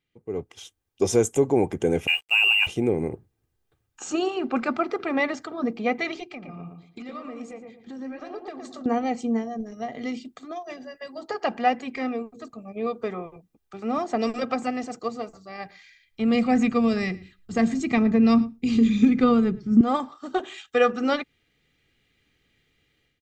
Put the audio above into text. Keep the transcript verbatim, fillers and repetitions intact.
Pero pues, o sea, esto como que te imagino, ¿no? Sí, porque aparte primero es como de que ya te dije que no. Y luego me dice, pero de verdad no te gustó nada, así, nada, nada. Y le dije, pues no, güey, o sea, me gusta esta plática, me gustas como amigo, pero pues no, o sea, no me pasan esas cosas, o sea. Y me dijo así como de, o sea, físicamente no. Y yo como de, pues no, pero pues no